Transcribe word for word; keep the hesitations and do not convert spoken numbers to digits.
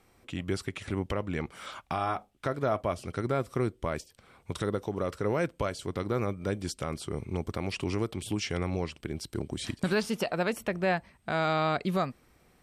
и без каких-либо проблем. А когда опасно? Когда откроет пасть. Вот когда кобра открывает пасть, вот тогда надо дать дистанцию. Ну, потому что уже в этом случае она может, в принципе, укусить. Ну, подождите, а давайте тогда, э, Иван...